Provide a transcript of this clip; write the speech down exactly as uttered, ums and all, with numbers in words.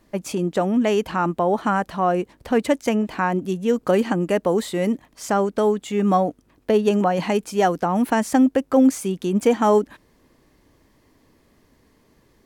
前總理譚寶下台退出政壇而要舉行嘅補選受到注目，被認為係自由黨發生逼宮事件之後